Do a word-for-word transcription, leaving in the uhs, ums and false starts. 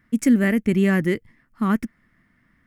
நீச்சல் வேற தெரியாது. ஆத்து